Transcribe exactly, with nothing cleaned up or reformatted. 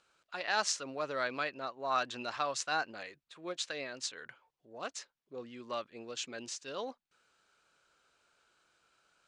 I asked them whether I might not lodge in the house that night, to which they answered, "What? Will you love Englishmen still?"